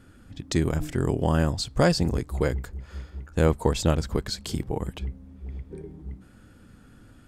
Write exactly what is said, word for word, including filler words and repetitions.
to do after a while. Surprisingly quick, though of course not as quick as a keyboard.